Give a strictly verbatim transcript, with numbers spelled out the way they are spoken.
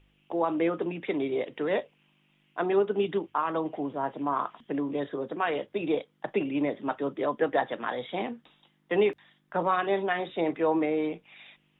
ကိုကမျိုးသမီးဖြစ်နေတဲ့အတွက်အမျိုးသမီးတို့အားလုံးကိုစားကျမဘယ်လိုလဲဆိုတော့ကျမရဲ့သိတဲ့အသိလေးနဲ့ကျမပြောပြောပြောပြချင်ပါတယ်ရှင်ဒီနေ့ကဘာနဲ့နှိုင်းရှင်ပြောမယ်